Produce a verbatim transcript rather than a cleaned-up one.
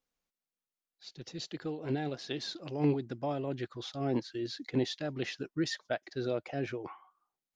Statistical analysis, along with the biological sciences, can establish that risk factors are causal.